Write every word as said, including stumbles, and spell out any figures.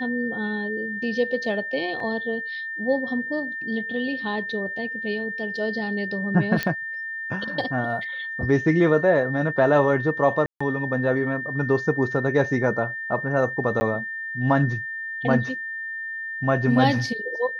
हम डीजे पे चढ़ते हैं और वो हमको लिटरली हाथ जोड़ता है कि भैया उतर जाओ, जाने दो हमें अब। हाँ, बेसिकली पता है मैंने पहला वर्ड जो प्रॉपर बोलूंगा पंजाबी में अपने दोस्त से पूछता था क्या सीखा था, अपने साथ आपको पता होगा। मंज। हाँ मंज। जी। मज मज। मज।